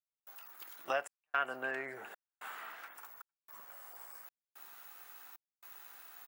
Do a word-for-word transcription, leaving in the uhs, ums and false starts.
That's kind of new.